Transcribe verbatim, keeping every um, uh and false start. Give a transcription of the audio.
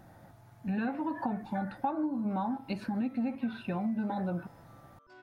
L'œuvre comprend trois mouvements et son exécution demande un peu de temps.